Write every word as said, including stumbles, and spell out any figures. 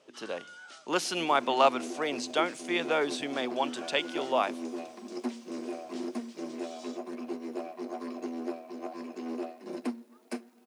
today. Listen, my beloved friends, don't fear those who may want to take your life.